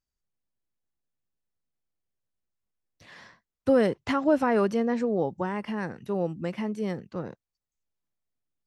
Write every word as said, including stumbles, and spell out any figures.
对，他会发邮件，但是我不爱看，就我没看见。对，